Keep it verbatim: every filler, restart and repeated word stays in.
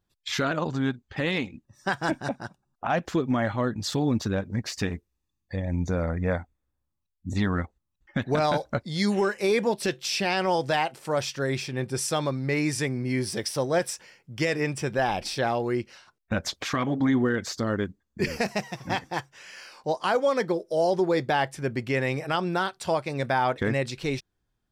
Childhood pain. I put my heart and soul into that mixtape, and uh, yeah, zero. Well, you were able to channel that frustration into some amazing music. So let's get into that, shall we? That's probably where it started. Yeah. Well, I want to go all the way back to the beginning, and I'm not talking about okay. an education